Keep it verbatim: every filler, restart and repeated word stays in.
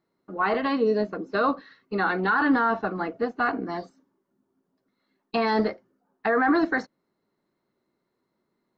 Why did I do this? I'm so, you know, I'm not enough. I'm like this, that, and this. And I remember the first